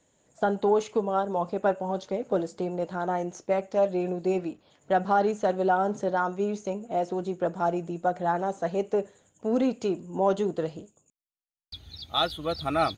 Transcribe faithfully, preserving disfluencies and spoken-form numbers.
संतोष कुमार मौके पर पहुंच गए। पुलिस टीम ने थाना इंस्पेक्टर रेणु देवी, प्रभारी सर्विलांस रामवीर सिंह, एसओजी प्रभारी दीपक राणा सहित पूरी टीम मौजूद रही। आज सुबह थाना